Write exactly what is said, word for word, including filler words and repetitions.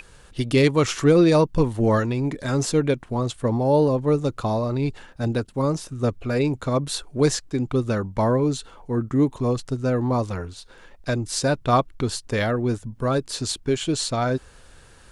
He gave a shrill yelp of warning, answered at once from all over the colony, and at once the playing cubs whisked into their burrows or drew close to their mothers, and sat up to stare with bright suspicious eyes.